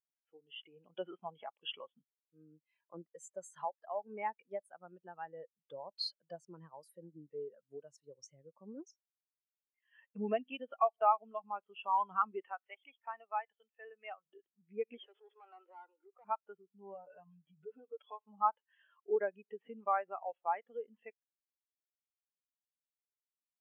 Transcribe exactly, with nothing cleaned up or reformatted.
Zone stehen und das ist noch nicht abgeschlossen. Und ist das Hauptaugenmerk jetzt aber mittlerweile dort, dass man herausfinden will, wo das Virus hergekommen ist? Im Moment geht es auch darum, nochmal zu schauen, haben wir tatsächlich keine weiteren Fälle mehr und wirklich, das muss man dann sagen, Glück gehabt, dass es nur ähm, die Büffel getroffen hat, oder gibt es Hinweise auf weitere Infektionen?